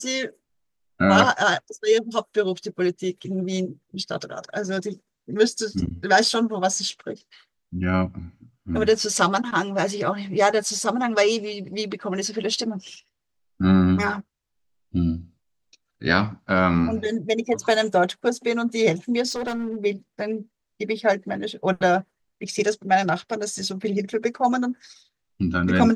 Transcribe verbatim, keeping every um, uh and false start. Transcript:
sie war, äh, das war ihr Hauptberuf, die Politik in Wien, im Stadtrat. Also die müsste, hm. die weiß schon, von was sie spricht. Ja. Hm. Aber der Zusammenhang weiß ich auch nicht. Ja, der Zusammenhang war eh, wie, wie bekommen die so viele Stimmen? Hm. Ja. Hm. Ja, ähm, und wenn, wenn ich jetzt bei einem Deutschkurs bin und die helfen mir so, dann, will, dann gebe ich halt meine, oder ich sehe das bei meinen Nachbarn, dass sie so viel Hilfe bekommen, und, und dann bekommen